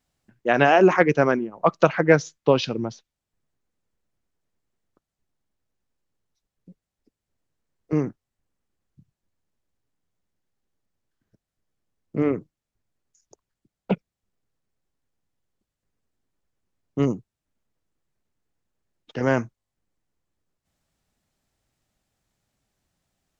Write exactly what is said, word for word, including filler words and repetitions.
يعني اقل حاجه تمانية واكتر حاجه ستاشر مثلا. امم. امم. امم. تمام.